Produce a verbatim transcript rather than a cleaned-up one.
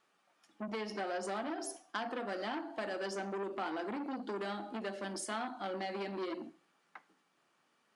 Des d'aleshores ha treballat per a desenvolupar l'agricultura i defensar el medi ambient.